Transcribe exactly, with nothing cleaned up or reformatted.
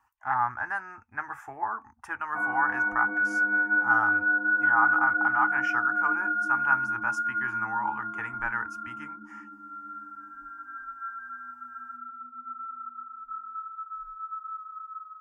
Um, and then number four, tip number four is practice. Um, you know, I'm, I'm, I'm not going to sugarcoat it. Sometimes the best speakers in the world are getting better at speaking.